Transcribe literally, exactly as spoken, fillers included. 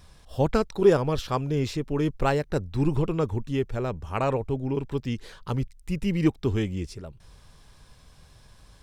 হঠাৎ করে আমার সামনে এসে পড়ে প্রায় একটা দুর্ঘটনা ঘটিয়ে ফেলা ভাড়ার অটোগুলোর প্রতি আমি তিতিবিরক্ত হয়ে গিয়েছিলাম।